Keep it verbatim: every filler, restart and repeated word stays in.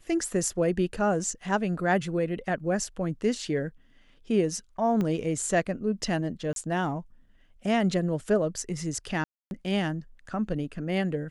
thinks this way because, having graduated at West Point this year, he is only a second lieutenant just now, and General Phillips is his captain and company commander.